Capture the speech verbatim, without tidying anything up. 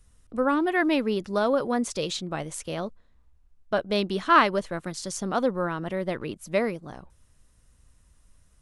The barometer may read low at one station by the scale, but may be high with reference to some other barometer that reads very low.